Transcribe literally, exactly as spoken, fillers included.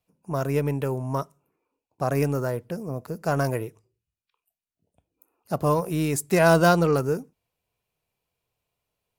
മറിയമിൻ്റെ ഉമ്മ പറയുന്നതായിട്ട് നമുക്ക് കാണാൻ കഴിയും. അപ്പോൾ ഈ ഇസ്തിആദ എന്നുള്ളത്